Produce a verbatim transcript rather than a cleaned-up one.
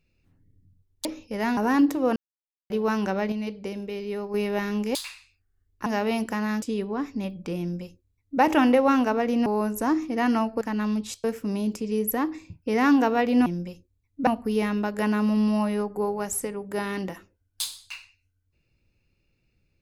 era ng'abantu bonna baliwa nga balina eddembe ery'obwebange nga benkana ntiibwa n'eddembe. Batondebwa nga balina okuwooza era n'okwekana mu kwefumiitiriza era nga balina eddembe okuyambagana mu mwoyo gw'obwasseruganda.